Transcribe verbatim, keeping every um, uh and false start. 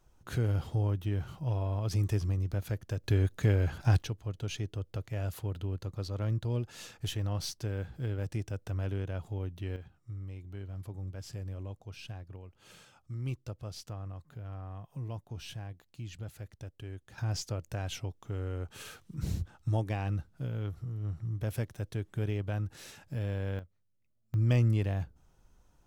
hogy az intézményi befektetők átcsoportosítottak, elfordultak az aranytól, és én azt vetítettem előre, hogy még bőven fogunk beszélni a lakosságról. Mit tapasztalnak a lakosság, kisbefektetők, háztartások, magán befektetők körében, mennyire